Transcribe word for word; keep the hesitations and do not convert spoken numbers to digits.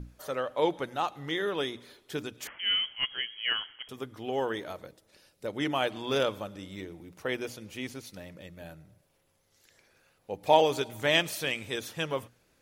that are open not merely to the truth, to the glory of it, that we might live unto you. We pray this in Jesus' name, amen. Well, Paul is advancing his hymn of